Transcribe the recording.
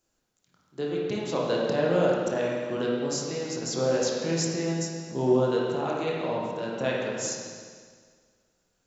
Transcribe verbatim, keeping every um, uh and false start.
The victims of the terror attack included Muslims as well as Christians who were the target of the attackers.